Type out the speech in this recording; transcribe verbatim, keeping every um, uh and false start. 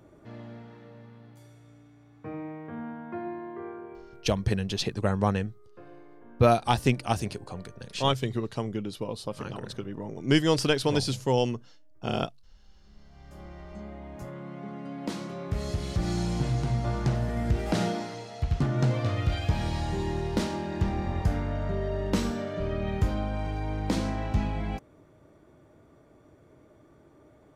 jump in and just hit the ground running. But I think I think it will come good next year. I think it will come good as well, so I think I that agree. one's going to be wrong. Moving on to the next one. Wrong. This is from... Uh,